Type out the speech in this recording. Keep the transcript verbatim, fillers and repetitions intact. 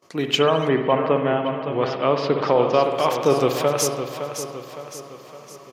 Tlijermi Bonderman was also called up after the fest.